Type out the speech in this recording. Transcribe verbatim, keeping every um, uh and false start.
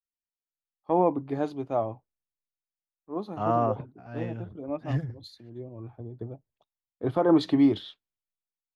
هو بالجهاز بتاعه. الفلوس هياخدها اه، لوحده، هي ايوه. هتفرق مثلا في نص مليون ولا حاجة كده. الفرق مش كبير.